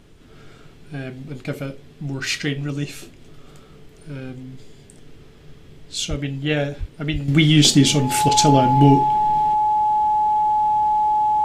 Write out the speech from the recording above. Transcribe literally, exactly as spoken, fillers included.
um, and give it more strain relief. Um, so I mean, yeah, I mean we use these on Flotilla and Moat.